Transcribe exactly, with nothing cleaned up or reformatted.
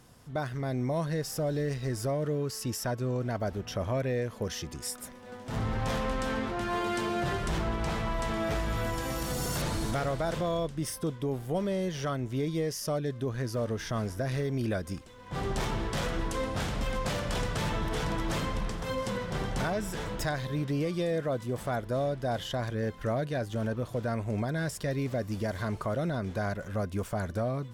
بهمن ماه سال هزار و سیصد و نود و چهار خورشیدی است. برابر با بیست و دوم ژانویه سال دو هزار و شانزده میلادی. از تحریریه رادیو فردا در شهر پراگ از جانب خودم هومن عسکری و دیگر همکارانم در رادیو فردا